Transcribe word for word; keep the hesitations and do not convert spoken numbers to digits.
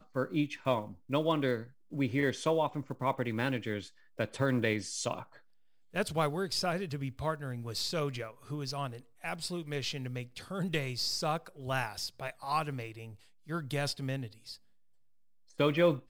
for each home. No wonder we hear so often for property managers that turn days suck. That's why we're excited to be partnering with Sojo, who is on an absolute mission to make turn days suck less by automating your guest amenities. Sojo